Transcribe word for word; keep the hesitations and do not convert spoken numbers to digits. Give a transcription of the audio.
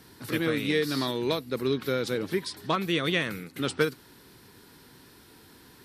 Primer oient amb el lot de productes Aerofix. Bon dia, oient. No, espera't.